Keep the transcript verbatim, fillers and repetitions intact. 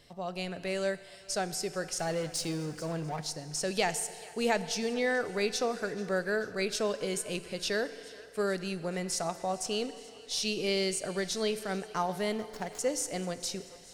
football game at Baylor, so I'm super excited to go and watch them. So yes, we have junior Rachel Hertenberger. Rachel is a pitcher for the women's softball team. She is originally from Alvin, Texas, and went to